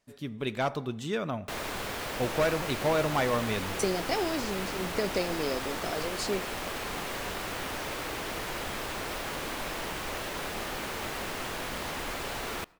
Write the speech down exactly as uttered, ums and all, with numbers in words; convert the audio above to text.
que brigar todo dia ou não? Ou qual era, e qual era o maior medo? Sim, até hoje eu tenho medo. Então a gente...